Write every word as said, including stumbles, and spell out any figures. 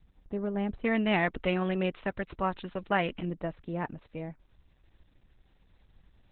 There were lamps here and there, but they only made separate splotches of light in the dusky atmosphere.